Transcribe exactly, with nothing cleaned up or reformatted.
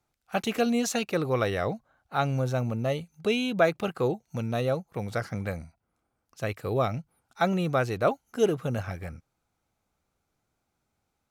आथिखालनि साइकेल गलायाव आं मोजां मोन्नाय बै बाइकफोरखौ मोन्नायाव रंजाखांदों, जायखौ आं आंनि बाजेटआव गोरोबहोनो हागोन।